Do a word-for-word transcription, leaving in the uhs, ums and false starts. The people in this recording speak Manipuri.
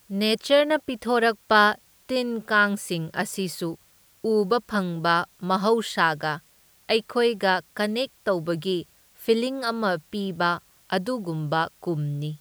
ꯅꯦꯆꯔꯅ ꯄꯤꯊꯣꯔꯛꯄ ꯇꯤꯟ ꯀꯥꯡꯁꯤꯡ ꯑꯁꯤꯁꯨ ꯎꯕ ꯐꯪꯕ ꯃꯍꯧꯁꯥꯒ ꯑꯩꯈꯣꯏꯒ ꯀꯅꯦꯛ ꯇꯧꯕꯒꯤ ꯐꯤꯂꯤꯡ ꯑꯃ ꯄꯤꯕ ꯑꯗꯨꯒꯨꯝꯕ ꯀꯨꯝꯅꯤ꯫